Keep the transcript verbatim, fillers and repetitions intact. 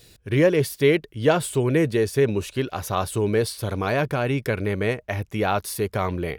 Real estate یا سونے جیسے مشکل اثاثوں میں سرمایہ کاری کرنے میں احتیاط سے کام لیں۔